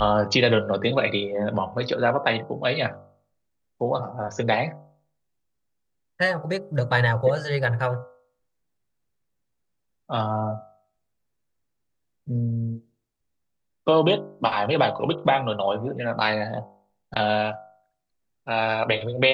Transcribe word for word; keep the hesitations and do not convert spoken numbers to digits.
Ờ, chi ra đường nổi tiếng vậy thì bỏ mấy triệu ra bắt tay cũng ấy nhỉ, cũng ờ, xứng đáng. Thế em có biết được bài nào của G-Dragon không? Ờ, ừm, tôi biết bài mấy bài của Big Bang nổi nổi, ví dụ như là bài uh, uh, Bang Bang